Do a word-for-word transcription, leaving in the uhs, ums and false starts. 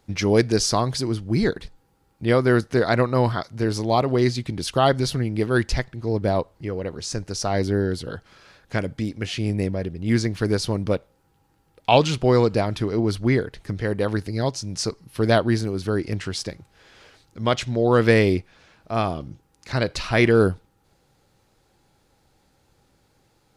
enjoyed this song because it was weird. You know, there's there. I don't know how. There's a lot of ways you can describe this one. You can get very technical about, you know, whatever synthesizers or kind of beat machine they might have been using for this one, but I'll just boil it down to it was weird compared to everything else, and so for that reason, it was very interesting. Much more of a um, kind of tighter